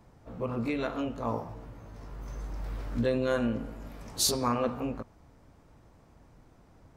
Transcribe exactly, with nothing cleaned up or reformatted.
pergilah engkau dengan semangat engkau